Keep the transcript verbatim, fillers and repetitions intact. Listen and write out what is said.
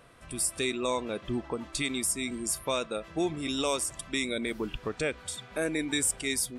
to stay longer to continue seeing his father, whom he lost being unable to protect. And in this case,